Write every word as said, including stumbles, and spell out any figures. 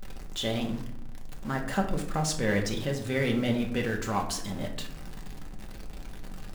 Jane, my cup of prosperity has very many bitter drops in it.